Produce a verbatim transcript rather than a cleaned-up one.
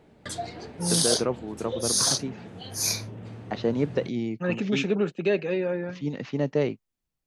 تبدا اضربه واضربه ضرب خفيف عشان يبدا انا يكون اكيد مش في هجيب له ارتجاج. ايوه ايوه في في نتائج.